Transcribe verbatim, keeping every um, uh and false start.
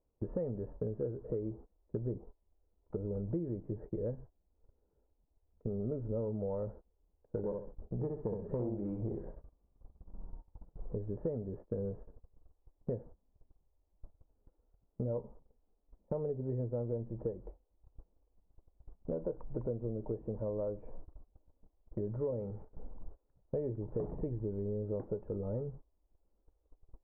the same distance as A to B. Because when B reaches here, it can move no more, so well, the distance A B here is the same distance here. Now, how many divisions I'm going to take? Now that depends on the question how large you're drawing. I usually take six divisions on such a line.